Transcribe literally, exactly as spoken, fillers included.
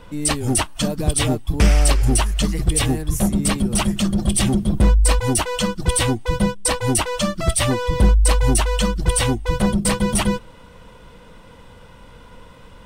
Joga bloco alto, desespera M C.